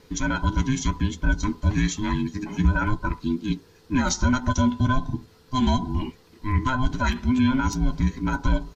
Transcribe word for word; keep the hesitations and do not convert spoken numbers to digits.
Cena o dwadzieścia pięć procent tańsza i zlikwidowało parkingi miasta na początku roku. Pomogło. Dało dwa i pół miliona złotych na to.